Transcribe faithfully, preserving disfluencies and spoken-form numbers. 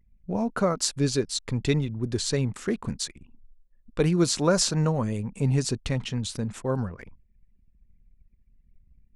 Walcott's visits continued with the same frequency, but he was less annoying in his attentions than formerly.